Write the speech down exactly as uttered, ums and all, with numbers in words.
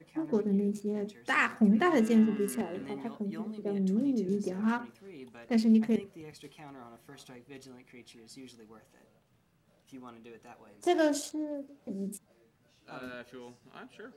中国的那些大宏大的建筑比起来的话，它 可能 就 比较 迷你 一点哈， 但是你可以 这个是 Uh, if you will, I'm sure.